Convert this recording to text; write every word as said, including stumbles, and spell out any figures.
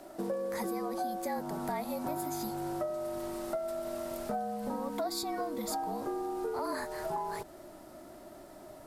風邪をひいちゃうと大変ですし。私のですか？あ、はい。